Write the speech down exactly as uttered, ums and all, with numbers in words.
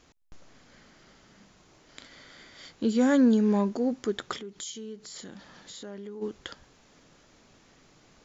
я не могу подключиться салют